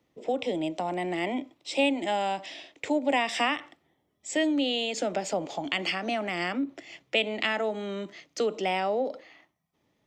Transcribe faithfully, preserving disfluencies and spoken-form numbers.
พูดถึงในตอนนั้นๆเช่นเอ่อทูปราคะซึ่งมีส่วนผสมของอันทะแมวน้ำเป็นอารมณ์จุดแล้ว